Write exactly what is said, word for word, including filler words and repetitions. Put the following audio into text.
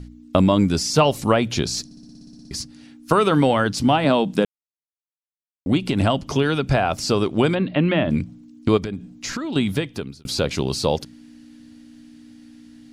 among the self-righteous. Furthermore, it's my hope that we can help clear the path so that women and men who have been truly victims of sexual assault